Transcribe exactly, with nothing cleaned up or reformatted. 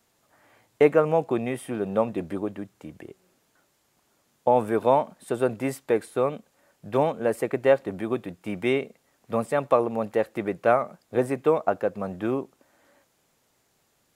également connu sous le nom de Bureau du Tibet. Environ soixante-dix personnes, dont la secrétaire du Bureau du Tibet, d'anciens parlementaires tibétains résidant à Katmandou,